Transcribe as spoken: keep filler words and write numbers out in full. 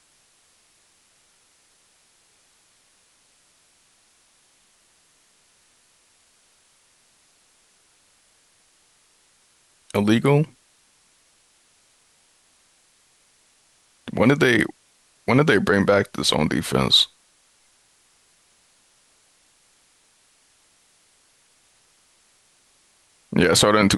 Illegal? When did they when did they bring back the zone defense? Yeah, it started in